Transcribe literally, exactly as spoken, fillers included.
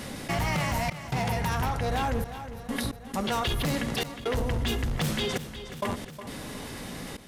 And how could I refuse? I'm not fit to do.